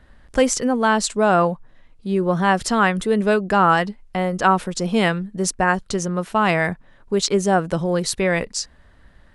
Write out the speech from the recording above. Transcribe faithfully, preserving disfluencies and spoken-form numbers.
Placed in the last row, you will have time to invoke God and offer to Him this baptism of fire, which is of the Holy Spirit.